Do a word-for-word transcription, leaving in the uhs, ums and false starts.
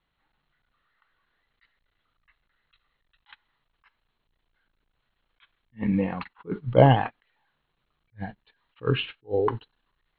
And now put back that first fold